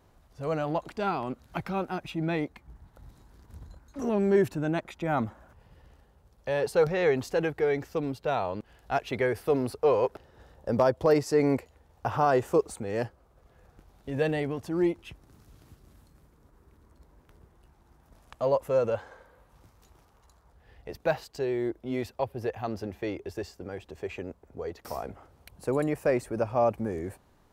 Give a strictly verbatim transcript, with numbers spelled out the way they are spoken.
So when I lock down, I can't actually make the long move to the next jam. Uh, so here, instead of going thumbs down, I actually go thumbs up, and by placing a high foot smear, you're then able to reach a lot further. It's best to use opposite hands and feet, as this is the most efficient way to climb. So when you're faced with a hard move,